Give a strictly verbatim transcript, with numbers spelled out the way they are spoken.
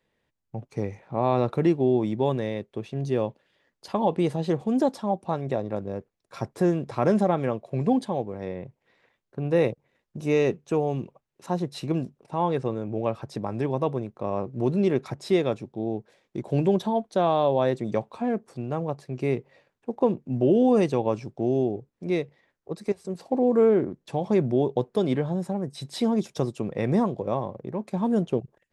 오케이. 아, 나 그리고 이번에 또 심지어 창업이 사실 혼자 창업하는 게 아니라 내 같은 다른 사람이랑 공동 창업을 해. 근데 이게 좀 사실 지금 상황에서는 뭔가를 같이 만들고 하다 보니까 모든 일을 같이 해가지고 이 공동 창업자와의 좀 역할 분담 같은 게 조금 모호해져가지고 이게 어떻게 좀 서로를 정확하게 뭐 어떤 일을 하는 사람을 지칭하기조차도 좀 애매한 거야. 이렇게 하면 좀